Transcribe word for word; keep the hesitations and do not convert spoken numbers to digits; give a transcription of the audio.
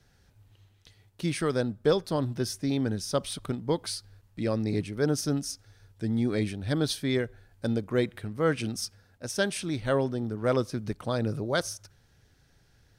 Kishore then built on this theme in his subsequent books, Beyond the Age of Innocence, The New Asian Hemisphere, and The Great Convergence, essentially heralding the relative decline of the West